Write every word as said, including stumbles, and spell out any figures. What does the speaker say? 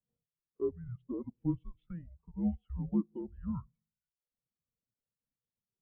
I mean, it's not a pleasant scene for those who are left on the earth.